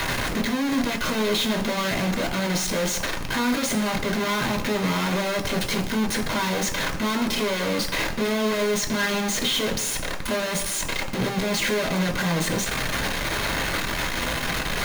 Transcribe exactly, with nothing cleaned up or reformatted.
Between the declaration of war and the armistice, Congress enacted law after law relative to food supplies, raw materials, railways, mines, ships, forests, and industrial enterprises.